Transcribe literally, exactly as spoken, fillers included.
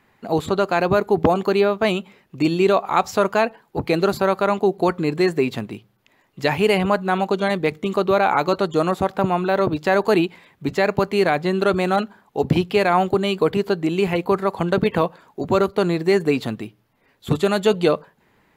औषध कारोबार को बंद करने पर दिल्लीर आप सरकार और केंद्र सरकार को कोर्ट निर्देश देइछंती। जाहिर अहमद नामक जड़े व्यक्ति द्वारा आगत जनस्वार्थ मामलार विचार करी विचारपति राजेंद्र मेनन और भि के राव को नहीं गठित दिल्ली हाइकोर्टर खंडपीठ उपरोक्त निर्देश देइछंती। सूचनायोग्य